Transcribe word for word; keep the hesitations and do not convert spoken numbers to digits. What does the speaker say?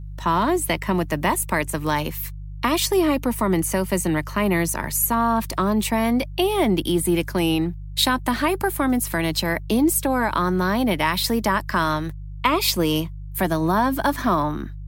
Paws that come with the best parts of life. Ashley high-performance sofas and recliners are soft, on-trend, and easy to clean. Shop the high-performance furniture in-store or online at ashley dot com. Ashley, for the love of home.